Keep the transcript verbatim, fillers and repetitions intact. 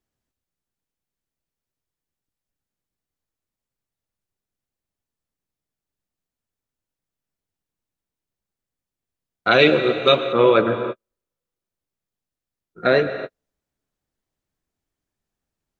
ايوه بالظبط هو ده. ايوه.